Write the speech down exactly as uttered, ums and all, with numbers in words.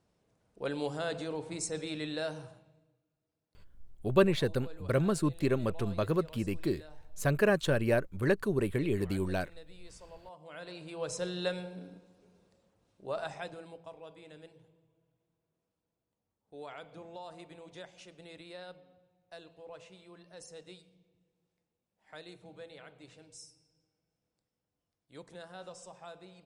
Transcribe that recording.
உபநிஷதம், பிரம்மசூத்திரம் மற்றும் பகவத்கீதைக்கு சங்கராச்சாரியார் விளக்க உரைகள் எழுதியுள்ளார்.